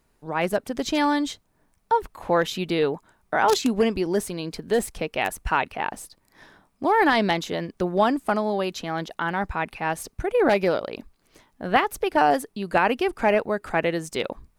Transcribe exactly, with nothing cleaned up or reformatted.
Rise up to the challenge? Of course you do, or else you wouldn't be listening to this kick-ass podcast. Laura and I mention the One Funnel Away Challenge on our podcast pretty regularly. That's because you got to give credit where credit is due.